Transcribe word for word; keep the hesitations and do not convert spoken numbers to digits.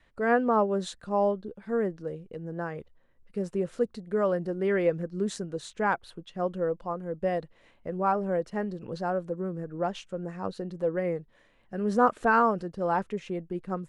Grandma was called hurriedly in the night, because the afflicted girl in delirium had loosened the straps which held her upon her bed, and while her attendant was out of the room had rushed from the house into the rain, and was not found until after she had become